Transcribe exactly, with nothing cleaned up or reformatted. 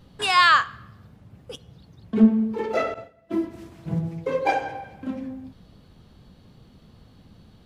呀，你。